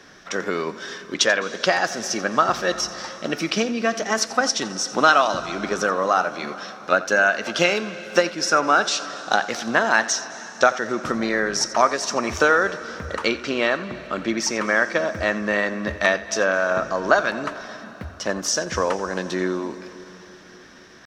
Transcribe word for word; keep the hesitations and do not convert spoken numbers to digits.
Doctor Who. We chatted with the cast and Stephen Moffat, and if you came, you got to ask questions. Well, not all of you, because there were a lot of you, but uh, if you came, thank you so much. Uh, if not, Doctor Who premieres August twenty-third at eight p.m. on B B C America, and then at uh, eleven, ten Central, we're going to do